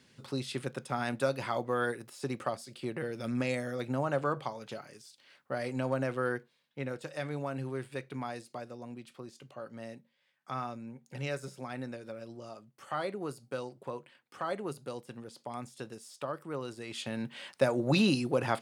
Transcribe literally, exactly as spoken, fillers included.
the police chief at the time, Doug Halbert, the city prosecutor, the mayor, like no one ever apologized, right? No one ever, you know, to everyone who was victimized by the Long Beach Police Department. Um, and he has this line in there that I love. Pride was built, quote, pride was built in response to this stark realization that we would have